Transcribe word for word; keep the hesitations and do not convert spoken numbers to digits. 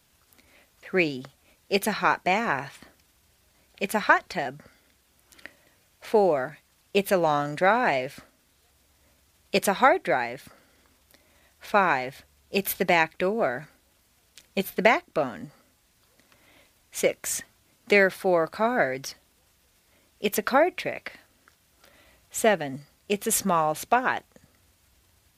Three. It's a hot bath. It's a hot tub. Four. It's a long drive. It's a hard drive. Five. It's the back door. It's the backbone. Six. There are four cards. It's a card trick. Seven. It's a small spot.